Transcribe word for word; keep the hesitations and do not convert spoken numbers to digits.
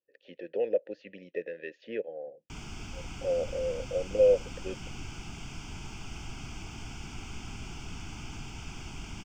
qui te donne la possibilité d'investir en, en, en, en or brut.